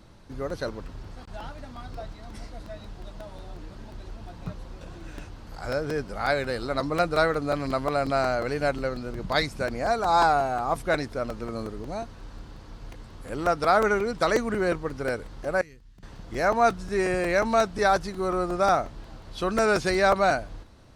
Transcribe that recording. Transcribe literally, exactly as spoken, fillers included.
இதோட செயல்பட்டு அதாவது திராவிட இல்லை நம்மளாம் திராவிடம் தானே. நம்மளாம் என்ன வெளிநாட்டில் வந்துருக்கு பாகிஸ்தானியா இல்லை ஆப்கானிஸ்தானத்தில் வந்துருக்குமா? எல்லா திராவிடர்களுக்கும் தலைக்குடிவை ஏற்படுத்துகிறாரு. ஏன்னா ஏமாற்றி ஏமாற்றி ஆட்சிக்கு வருவது தான், சொன்னதை செய்யாமல்